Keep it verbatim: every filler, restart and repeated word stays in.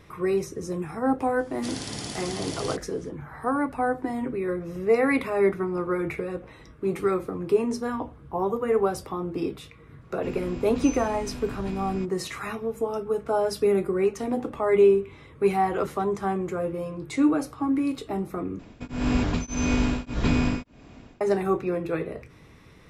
Grace is in her apartment and Alexa is in her apartment. We are very tired from the road trip. We drove from Gainesville all the way to West Palm Beach. But again, thank you guys for coming on this travel vlog with us. We had a great time at the party. We had a fun time driving to West Palm Beach and from, and I hope you enjoyed it.